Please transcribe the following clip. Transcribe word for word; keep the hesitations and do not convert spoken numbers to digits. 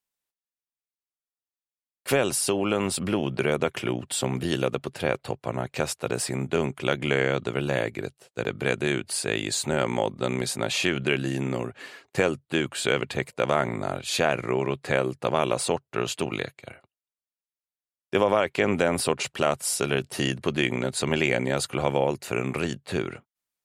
Kvällssolens blodröda klot som vilade på trädtopparna kastade sin dunkla glöd över lägret där det bredde ut sig i snömodden med sina tjudrelinor, tältduksövertäckta vagnar, kärror och tält av alla sorter och storlekar. Det var varken den sorts plats eller tid på dygnet som Elenia skulle ha valt för en ridtur.